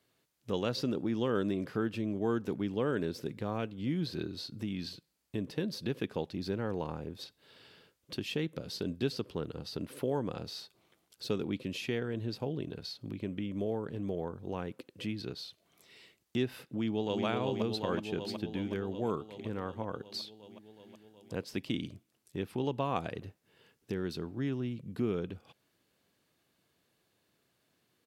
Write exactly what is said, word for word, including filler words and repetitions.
The lesson that we learn, the encouraging word that we learn is that God uses these intense difficulties in our lives to shape us and discipline us and form us so that we can share in His holiness. We can be more and more like Jesus if we will allow those hardships to do their work in our hearts. That's the key. If we'll abide, there is a really good